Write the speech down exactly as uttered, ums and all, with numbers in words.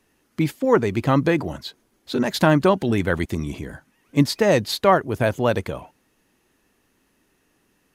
before they become big ones. So next time, don't believe everything you hear. Instead, start with Athletico.